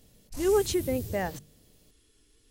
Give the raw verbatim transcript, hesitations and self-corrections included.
Do what you think best.